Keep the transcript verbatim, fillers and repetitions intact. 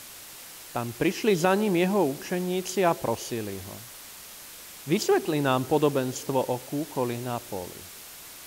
Tam prišli za ním jeho učeníci a prosili ho: Vysvetli nám podobenstvo o kúkoli na poli.